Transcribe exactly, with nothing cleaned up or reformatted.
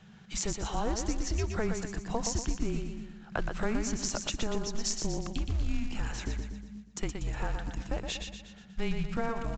He said the highest things in your praise that could possibly be, and the praise of such a girl as Miss Thorpe, even you, Catherine, taking your hand with affection, may be proud of.